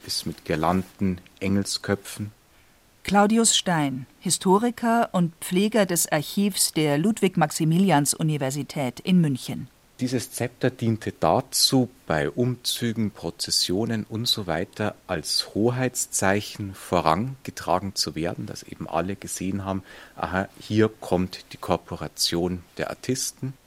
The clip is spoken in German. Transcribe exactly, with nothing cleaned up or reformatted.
ist mit Girlanden, Engelsköpfen. Claudius Stein, Historiker und Pfleger des Archivs der Ludwig-Maximilians-Universität in München. Dieses Zepter diente dazu, bei Umzügen, Prozessionen und so weiter als Hoheitszeichen vorangetragen zu werden, dass eben alle gesehen haben, aha, hier kommt die Korporation der Artisten.